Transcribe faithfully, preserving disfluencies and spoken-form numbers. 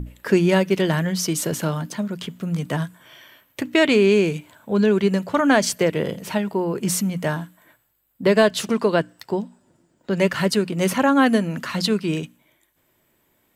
그 이야기를 나눌 수 있어서 참으로 기쁩니다. 특별히 오늘 우리는 코로나 시대를 살고 있습니다. 내가 죽을 것 같고 또 내 가족이, 내 사랑하는 가족이